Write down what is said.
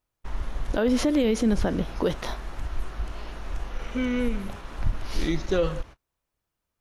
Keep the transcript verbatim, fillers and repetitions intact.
A veces sale y a veces no sale, cuesta. Listo.